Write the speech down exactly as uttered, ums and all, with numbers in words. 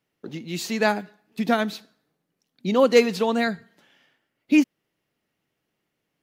Do you see that? Two times? You know what David's doing there?